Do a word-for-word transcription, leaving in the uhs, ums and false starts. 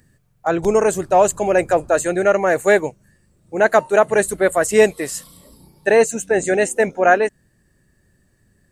algunos resultados como la incautación de un arma de fuego, una captura por estupefacientes, tres suspensiones temporales